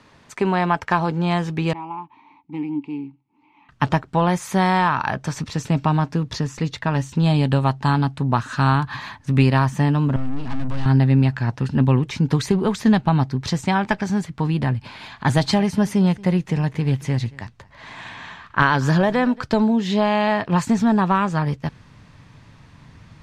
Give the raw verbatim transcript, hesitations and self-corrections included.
Vždycky moje matka hodně sbírala bylinky. A tak po lese, a to si přesně pamatuju, přeslička lesní je jedovatá na tu bacha, sbírá se jenom rolní, anebo já nevím jaká, to už, nebo luční, to už si, už si nepamatuju přesně, ale takhle jsme si povídali. A začali jsme si některé tyhle ty věci říkat. A vzhledem k tomu, že vlastně jsme navázali